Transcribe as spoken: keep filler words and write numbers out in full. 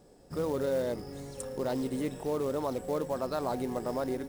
ஒரு ஒரு அஞ்சு டிஜிட் கோடு வரும். அந்த கோடு போட்டால் தான் லாகின் பண்ணுற மாதிரி இருக்கும்.